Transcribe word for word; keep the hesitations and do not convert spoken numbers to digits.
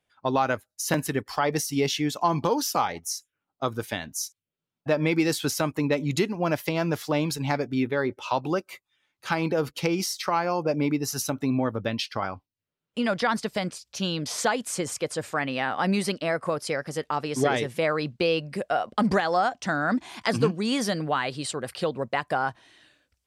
a lot of sensitive privacy issues on both sides of the fence, that maybe this was something that you didn't want to fan the flames and have it be a very public kind of case trial, that maybe this is something more of a bench trial? You know, John's defense team cites his schizophrenia. I'm using air quotes here because it obviously right. is a very big uh, umbrella term as mm-hmm. the reason why he sort of killed Rebecca.